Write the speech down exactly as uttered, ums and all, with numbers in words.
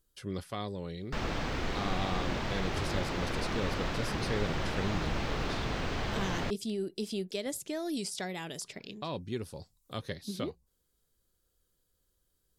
from the following, um, and it just has a list of skills, but it doesn't say that I'm trained in it. Uh, if you if you get a skill, you start out as trained. Oh, beautiful. Okay, mm-hmm. so